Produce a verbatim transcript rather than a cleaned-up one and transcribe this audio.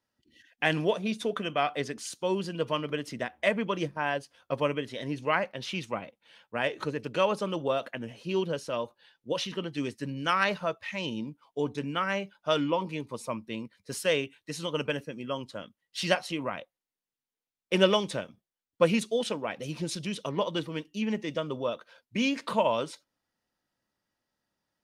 And what he's talking about is exposing the vulnerability that everybody has a vulnerability. And he's right and she's right, right? Because if the girl has done the work and healed herself, what she's going to do is deny her pain or deny her longing for something to say, this is not going to benefit me long term. She's absolutely right in the long term. But he's also right that he can seduce a lot of those women, even if they've done the work, because